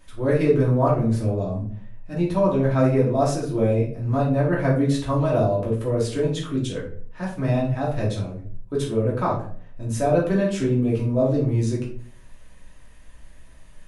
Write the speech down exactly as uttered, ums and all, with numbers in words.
to where he had been wandering so long, and he told her how he had lost his way and might never have reached home at all but for a strange creature, half man, half hedgehog, which rode a cock, and sat up in a tree making lovely music